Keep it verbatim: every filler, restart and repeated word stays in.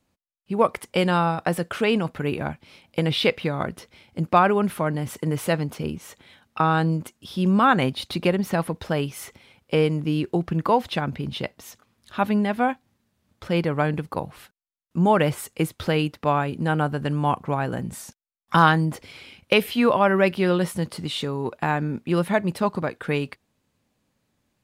He worked in a as a crane operator in a shipyard in Barrow-in-Furness in the seventies, and he managed to get himself a place in the Open Golf Championships, having never played a round of golf. Maurice is played by none other than Mark Rylance. And if you are a regular listener to the show, um, you'll have heard me talk about Craig